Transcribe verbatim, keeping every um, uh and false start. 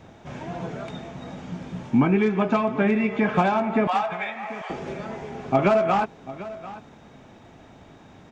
मजलिस बचाओ तहरीक के क़याम के बाद में अगर